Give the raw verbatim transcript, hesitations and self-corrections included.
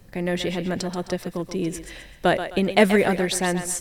I know she had mental health difficulties, but in every other sense,